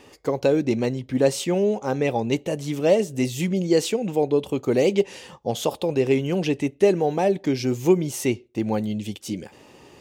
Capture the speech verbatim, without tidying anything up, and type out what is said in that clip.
Quant à eux, des manipulations, un maire en état d'ivresse, des humiliations devant d'autres collègues. En sortant des réunions, j'étais tellement mal que je vomissais, témoigne une victime.